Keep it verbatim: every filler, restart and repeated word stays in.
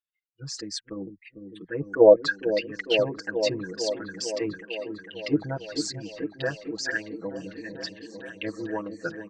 They thought that he had killed Antinous by mistake, and did not perceive that death was hanging over their heads, every one of them.